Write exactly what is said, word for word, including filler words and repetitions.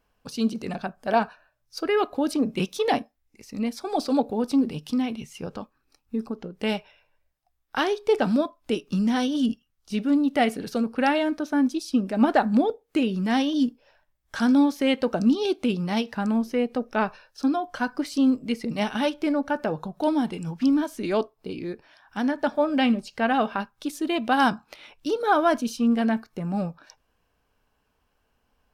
を信じてなかったら、それはコーチングできないですよね。そもそもコーチングできないですよということで、相手が持っていない自分に対する、そのクライアントさん自身がまだ持っていない可能性とか、見えていない可能性とか、その確信ですよね。相手の肩はここまで伸びますよっていう、あなた本来の力を発揮すれば、今は自信がなくても、